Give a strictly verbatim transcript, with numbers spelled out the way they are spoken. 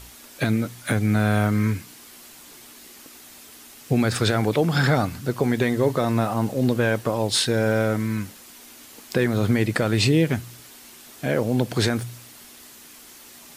En, en um, hoe met verzuim wordt omgegaan. Dan kom je denk ik ook aan, aan onderwerpen als um, thema's als medicaliseren. He, honderd procent